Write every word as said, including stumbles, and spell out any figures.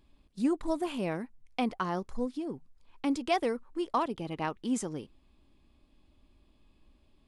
You pull the hair, and I'll pull you. And together, we ought to get it out easily.